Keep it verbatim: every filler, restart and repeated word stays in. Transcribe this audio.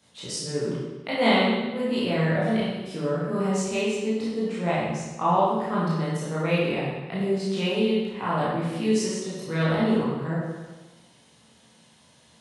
just mood. And then, with the air of an epicure who has tasted to the dregs all the condiments of Arabia, and whose jaded palate refuses to thrill any longer,